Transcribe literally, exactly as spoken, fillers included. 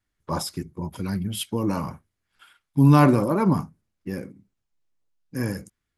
Basketbol falan gibi sporlar var. Bunlar da var ama ya, evet.